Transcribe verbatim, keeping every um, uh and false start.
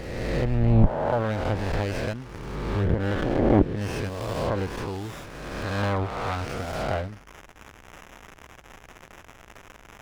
In the following presentation, we're going to look at the definition of solid tools and nail, brass and stone.